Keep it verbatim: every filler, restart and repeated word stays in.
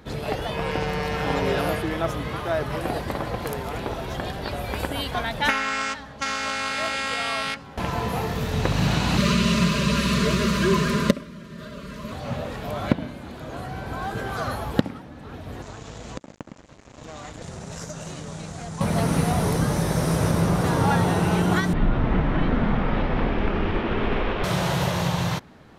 Una puntita de puente. Sí, con la cara.